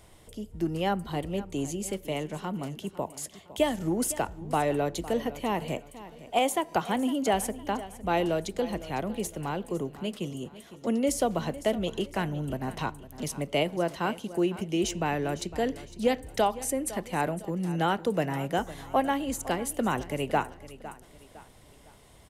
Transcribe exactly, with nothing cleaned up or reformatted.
कि दुनिया भर में तेजी से फैल रहा मंकी पॉक्स क्या रूस का बायोलॉजिकल हथियार है? ऐसा कहा नहीं जा सकता। बायोलॉजिकल हथियारों के इस्तेमाल को रोकने के लिए उन्नीस सौ बहत्तर में एक कानून बना था। इसमें तय हुआ था कि कोई भी देश बायोलॉजिकल या टॉक्सिन्स हथियारों को ना तो बनाएगा और ना ही इसका इस्तेमाल करेगा।